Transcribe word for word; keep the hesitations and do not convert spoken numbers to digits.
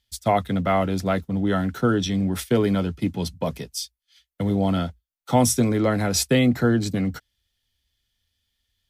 is talking about is like when we are encouraging, we're filling other people's buckets. And we want to constantly learn how to stay encouraged and